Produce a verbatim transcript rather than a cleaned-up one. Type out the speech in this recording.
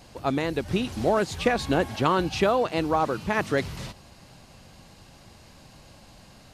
Amanda Peet, Morris Chestnut, John Cho, and Robert Patrick.